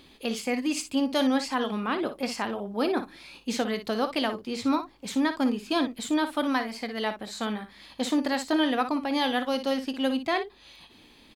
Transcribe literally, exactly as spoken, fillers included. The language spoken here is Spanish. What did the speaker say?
el ser distinto no es algo malo, es algo bueno. Y sobre todo que el autismo es una condición, es una forma de ser de la persona. Es un trastorno que le va a acompañar a lo largo de todo el ciclo vital